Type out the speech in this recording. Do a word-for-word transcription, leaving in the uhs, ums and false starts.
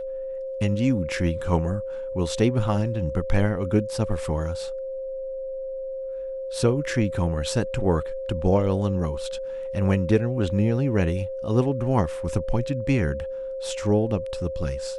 And you, Tree Comber, will stay behind and prepare a good supper for us." So Tree Comber set to work to boil and roast, and when dinner was nearly ready, a little dwarf with a pointed beard strolled up to the place.